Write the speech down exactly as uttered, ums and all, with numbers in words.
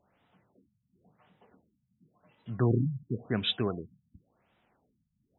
Дурак совсем, что ли?